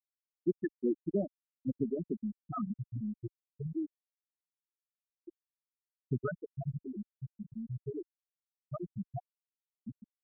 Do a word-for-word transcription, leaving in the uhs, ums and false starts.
This is great today. And progressive comes from the progressive comes from the